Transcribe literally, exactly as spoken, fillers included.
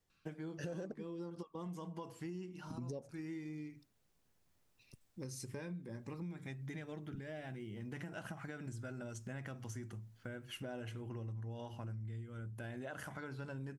عارف يبقى الجو ده نفضل بقى نظبط فيه يا بالظبط. ربي. بس فاهم يعني، برغم ما كانت الدنيا برضو اللي هي يعني يعني ده كان ارخم حاجه بالنسبه لنا، بس الدنيا كانت بسيطه فاهم، مفيش بقى لا شغل ولا مروح ولا مجاي ولا بتاع يعني، دي ارخم حاجه بالنسبه لنا النت